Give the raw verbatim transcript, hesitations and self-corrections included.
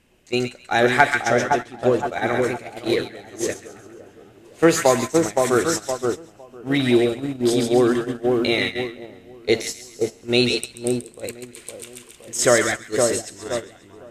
think I would have to try to boys, but I don't think I can. First of all, because my first real keyword, and it's it's amazing. Sorry about this.